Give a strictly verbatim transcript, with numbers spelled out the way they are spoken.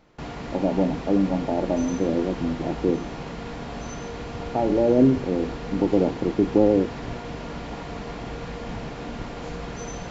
O sea, bueno, hay un contador también que algo como que hace high level, eh, un poco los presupuestos